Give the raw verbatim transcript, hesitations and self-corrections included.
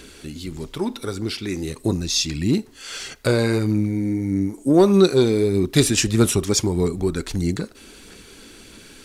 Его труд «Размышления о насилии». Он тысяча девятьсот восьмого года книга.